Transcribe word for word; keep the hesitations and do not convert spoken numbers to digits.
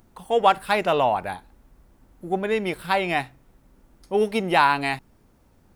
เขาก็วัดไข้ตลอดอ่ะกูก็ไม่ได้มีไข้ไงกูกินยาไง